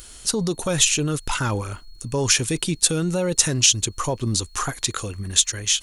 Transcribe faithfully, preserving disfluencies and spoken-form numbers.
settled the question of power, the Bolsheviki turned their attention to problems of practical administration.